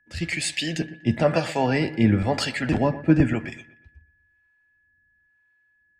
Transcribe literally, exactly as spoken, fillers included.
Le tricuspide est imperforé et le ventricule droit peu développé.